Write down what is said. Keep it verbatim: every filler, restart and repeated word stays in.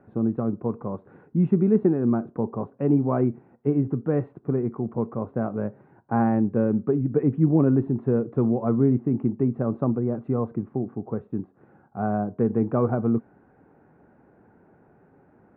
on his own podcast. You should be listening to Matt's podcast anyway. It is the best political podcast out there. And um, but, you, but if you want to listen to, to what I really think in detail, and somebody actually asking thoughtful questions, uh, then then go have a look.